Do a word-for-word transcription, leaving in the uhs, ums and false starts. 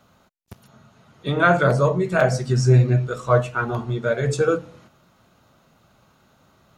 اینقدر از آب میترسی که ذهنت به خاک پناه میبره چرا